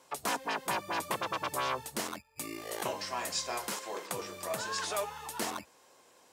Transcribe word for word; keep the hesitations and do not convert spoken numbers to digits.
Don't try and stop the foreclosure process. So